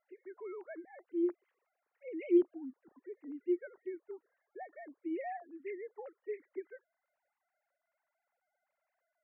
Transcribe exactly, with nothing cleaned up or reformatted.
che piccolo canale e lei punto che significa lo stesso la cantidad delle forze che